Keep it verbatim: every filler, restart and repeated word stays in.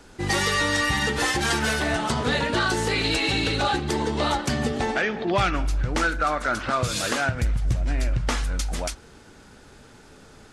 Hay un cubano, según él estaba cansado de Miami, el cubaneo, el cubano.